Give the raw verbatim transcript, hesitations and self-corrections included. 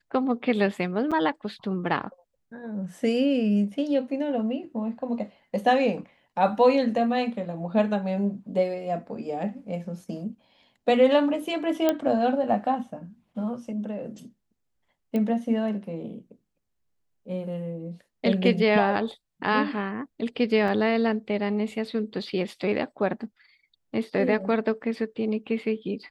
Como que los hemos mal acostumbrado. Ah, sí, sí, yo opino lo mismo. Es como que está bien, apoyo el tema de que la mujer también debe de apoyar, eso sí, pero el hombre siempre ha sido el proveedor de la casa, ¿no? Siempre, siempre ha sido el que, el, El el que lleva, dedicado. al- ¿No? ajá, el que lleva la delantera en ese asunto. Sí, estoy de acuerdo. Estoy de Sí, acuerdo que eso tiene que seguir.